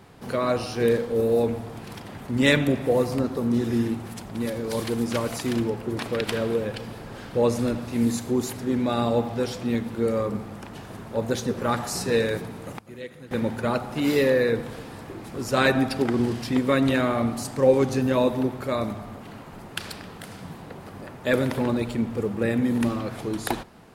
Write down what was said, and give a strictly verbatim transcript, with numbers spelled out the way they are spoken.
kaže o njemu poznatom ili organizaciji u okviru koje deluje poznatim iskustvima ovdašnjeg, ovdašnje prakse direktne demokratije, zajedničkog odlučivanja, sprovođenja odluka, eventualno nekim problemima koji se